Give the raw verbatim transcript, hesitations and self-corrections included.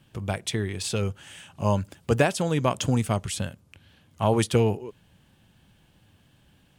of bacteria. So, um, but that's only about twenty-five percent. I always tell